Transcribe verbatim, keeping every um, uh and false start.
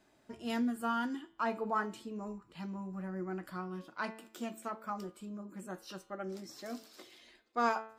Amazon. I go on Temu, Temu, whatever you want to call it. I can't stop calling it Temu because that's just what I'm used to. But